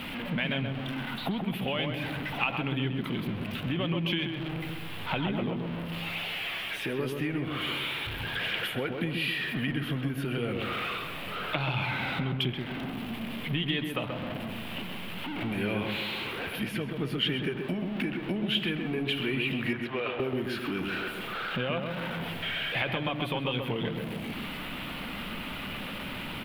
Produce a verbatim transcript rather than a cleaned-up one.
meinen guten Freund Attino hier begrüßen. Lieber Nucci, hallihallo. Servus Dino. Freut mich, wieder von dir zu hören. Ah, Nucci, wie geht's da? Ja, wie sagt man so schön, den Umständen entsprechend geht's mir halbwegs gut. Ja, heute haben wir eine besondere Folge.